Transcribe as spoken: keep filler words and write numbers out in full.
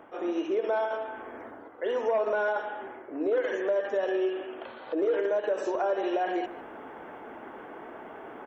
فيهما عظم نعمة نعمة سؤال الله